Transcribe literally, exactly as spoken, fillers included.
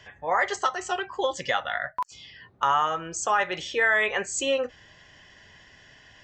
or I just thought they sounded cool together. Um, so I've been hearing and seeing